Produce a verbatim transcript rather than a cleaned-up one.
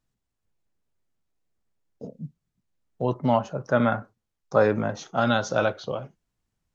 و12 تمام. طيب ماشي، أنا أسألك سؤال.